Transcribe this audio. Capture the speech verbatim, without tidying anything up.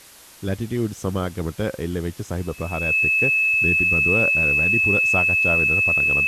ලැටිටියුඩ් සමාගමට එල්ල වෙච්ච සහිබ ප්‍රහාරයත් එක්ක මේ පිළිබඳව වැඩිපුර සාකච්ඡා වෙන්නට පටන් ගන්න